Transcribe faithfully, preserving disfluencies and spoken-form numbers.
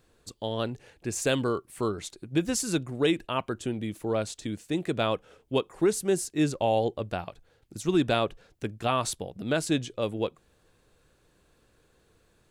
on December first. But this is a great opportunity for us to think about what Christmas is all about. It's really about the gospel, the message of what